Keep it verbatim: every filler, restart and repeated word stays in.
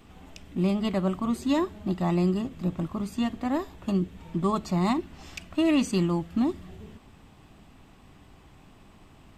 लेंगे double crochet, निकालेंगे triple crochet की तरह, फिर दो चैन, फिर इसी लूप में